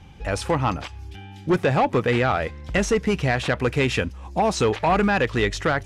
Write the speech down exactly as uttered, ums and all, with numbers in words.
S four HANA. With the help of A I, S A P Cash Application also automatically extracts